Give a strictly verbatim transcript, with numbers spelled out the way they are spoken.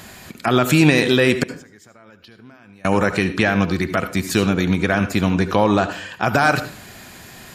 Alla fine lei pensa che sarà la Germania, ora che il piano di ripartizione dei migranti non decolla, a darci